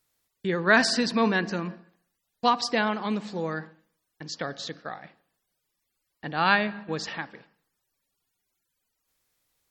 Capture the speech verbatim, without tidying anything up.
He arrests his momentum, plops down on the floor, and starts to cry. And I was happy.